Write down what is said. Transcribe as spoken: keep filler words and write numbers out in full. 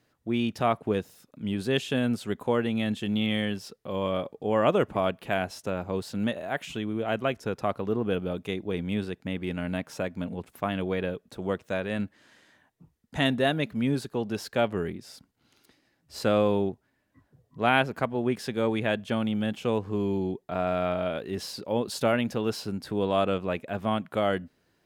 We talk with musicians, recording engineers, or or other podcast uh, hosts. And actually, we, I'd like to talk a little bit about Gateway Music. Maybe in our next segment, we'll find a way to, to work that in. Pandemic musical discoveries. So last a couple of weeks ago, we had Joni Mitchell, who uh, is starting to listen to a lot of like avant-garde